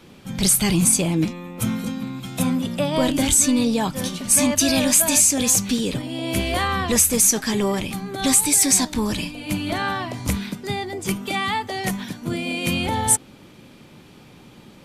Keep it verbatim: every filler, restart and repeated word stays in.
per stare insieme. Guardarsi negli occhi, sentire lo stesso respiro, lo stesso calore, lo stesso sapore.